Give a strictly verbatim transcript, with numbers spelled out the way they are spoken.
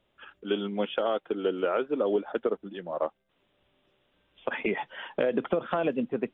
للمنشآت العزل أو الحجر في الإمارات. صحيح. دكتور خالد، أنت